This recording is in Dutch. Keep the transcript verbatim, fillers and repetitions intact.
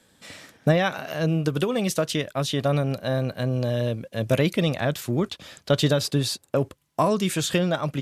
Nou ja, en de bedoeling is dat je, als je dan een, een, een, een berekening uitvoert, dat je dat dus op al die verschillende